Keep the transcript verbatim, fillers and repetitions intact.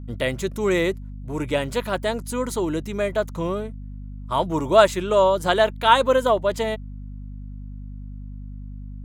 जाण्ट्यांचे तुळेंत भुरग्यांच्या खात्यांक चड सवलती मेळटात खंय? हांव भुरगो आशिल्लों जाल्यार काय बरें जावपाचें.